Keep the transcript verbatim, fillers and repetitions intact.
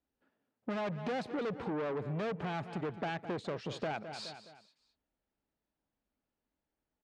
were now desperately poor with no path to get back their social status.